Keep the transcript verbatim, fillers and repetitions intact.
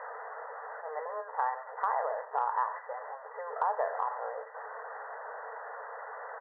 In the meantime, Tyler saw action in two other operations.